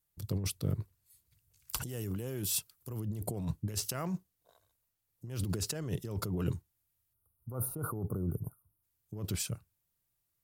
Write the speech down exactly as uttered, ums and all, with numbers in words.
потому что я являюсь проводником гостям, между гостями и алкоголем. Во всех его проявлениях. Вот и все.